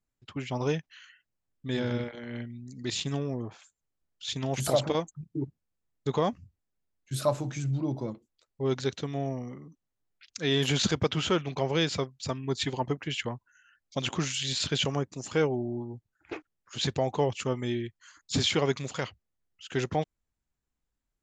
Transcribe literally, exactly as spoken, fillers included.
et tout, je viendrai. Mais, Mhm. euh, mais sinon, euh, sinon, je Tu pense seras pas. focus, De quoi? tu seras focus boulot, quoi. Ouais, exactement. euh. Et je serai pas tout seul, donc en vrai, ça, ça me motivera un peu plus, tu vois. Enfin, du coup, j'y serai sûrement avec mon frère ou je sais pas encore, tu vois, mais c'est sûr avec mon frère. Parce que je pense